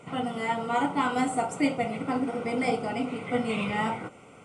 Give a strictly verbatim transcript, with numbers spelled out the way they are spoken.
பண்ணுங்க. மறக்காம சப்ஸ்கிரைப் பண்ணிட்டு பக்கத்துல பெல் ஐகானை கிளிக் பண்ணிடுங்க.